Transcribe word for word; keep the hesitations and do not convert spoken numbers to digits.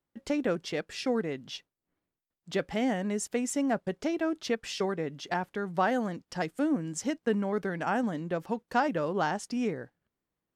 potato chip shortage. Japan is facing a potato chip shortage after violent typhoons hit the northern island of Hokkaido last year.